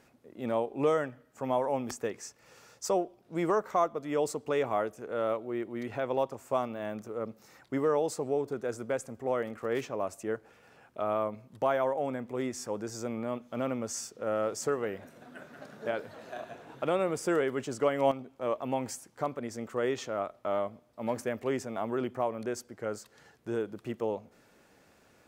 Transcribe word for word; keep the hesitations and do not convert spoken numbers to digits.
you know, learn from our own mistakes. So we work hard, but we also play hard. Uh, we, we have a lot of fun, and um, we were also voted as the best employer in Croatia last year um, by our own employees. So this is an anon anonymous uh, survey. Yeah. Anonymous survey which is going on uh, amongst companies in Croatia, uh, amongst the employees, and I'm really proud of this because the, the people